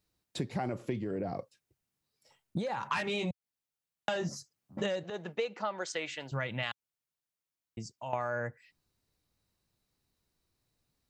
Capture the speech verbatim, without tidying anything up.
to kind of figure it out? Yeah, I mean, because the, the, the big conversations right now are